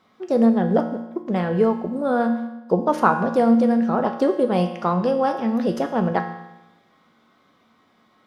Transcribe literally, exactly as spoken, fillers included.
Cho nên là lúc lúc nào vô cũng cũng có phòng hết trơn, cho nên khỏi đặt trước đi mày. Còn cái quán ăn thì chắc là mình đặt